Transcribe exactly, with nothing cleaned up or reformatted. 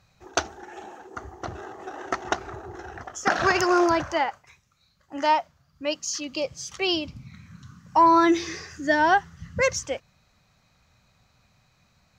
Start wiggling like that. And that makes you get speed on the ripstick.